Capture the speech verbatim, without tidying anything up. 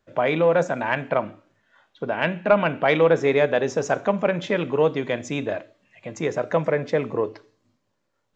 pylorus and antrum. So the antrum and pylorus area, there is a circumferential growth you can see there. You can see a circumferential growth.